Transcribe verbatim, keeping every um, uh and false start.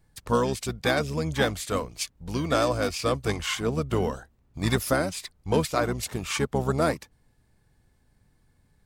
Pearls to dazzling gemstones, Blue Nile has something she'll adore. Need it fast? Most items can ship overnight.